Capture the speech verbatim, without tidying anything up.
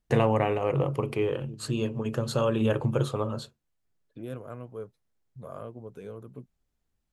laboral, la verdad, porque sí, es muy cansado lidiar con personas así. Sí, hermano, pues, nada, como te digo, no te preocupes.